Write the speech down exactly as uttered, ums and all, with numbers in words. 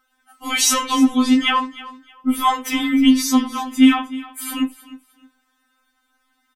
Rue Saint-Ambrosinien, vingt et un mille cent vingt et un, Fonds.